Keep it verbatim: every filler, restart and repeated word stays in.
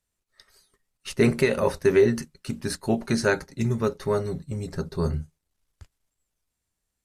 Ich denke, auf der Welt gibt es grob gesagt Innovatoren und Imitatoren.